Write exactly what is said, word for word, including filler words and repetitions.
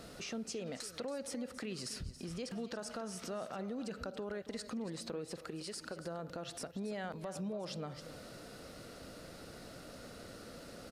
Посвящен теме «Строится ли в кризис?». И здесь будут рассказы о людях, которые рискнули строиться в кризис, когда, кажется, невозможно